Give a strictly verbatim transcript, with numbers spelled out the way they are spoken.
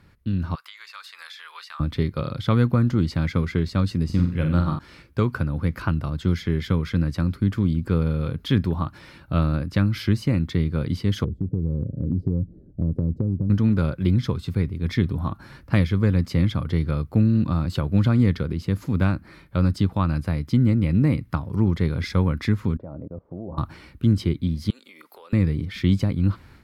嗯，好，第一个消息呢是我想这个稍微关注一下首饰消息的新人们啊，都可能会看到，就是首饰呢将推出一个制度哈，呃，将实现这个一些手续费的一些呃在交易当中的零手续费的一个制度哈，它也是为了减少这个工呃小工商业者的一些负担，然后呢计划呢在今年年内导入这个首尔支付这样的一个服务啊，并且已经与国内的十一家银行